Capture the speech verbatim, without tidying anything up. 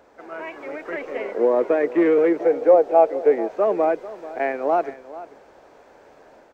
Thank you. We appreciate it. Well, thank you. We've enjoyed talking to you so much, and a lot of